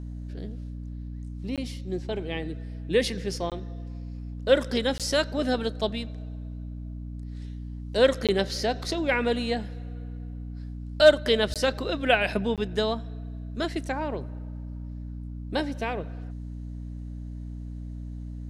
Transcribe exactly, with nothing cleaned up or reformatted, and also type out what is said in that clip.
ليش نفرق يعني ليش الفصام؟ ارقي نفسك واذهب للطبيب، ارقي نفسك سوي عملية، ارقي نفسك وابلع حبوب الدواء، ما في تعارض، ما في تعارض.